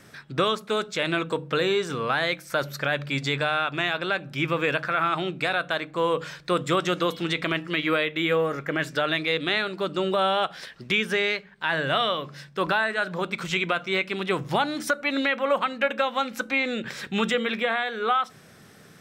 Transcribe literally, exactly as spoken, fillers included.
दोस्तों चैनल को please like subscribe कीजिएगा। मैं अगला गिव अवे रख रहा हूं ग्यारह तारीख को, तो जो जो दोस्त मुझे कमेंट में यूआईडी और कमेंट्स डालेंगे मैं उनको दूंगा डीजे अलॉग। तो गाइस आज बहुत ही खुशी की बात यह है कि मुझे वन स्पिन में, बोलो हंड्रेड का वन स्पिन मुझे मिल गया है। लास्ट